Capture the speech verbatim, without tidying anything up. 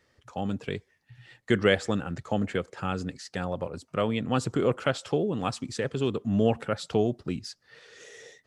commentary. Good wrestling, and the commentary of Taz and Excalibur is brilliant. Wants to put over Chris Toll in last week's episode. More Chris Toll, please.